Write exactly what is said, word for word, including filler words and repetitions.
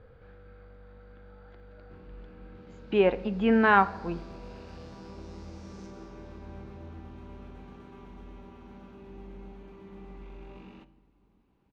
Сбер, иди нахуй.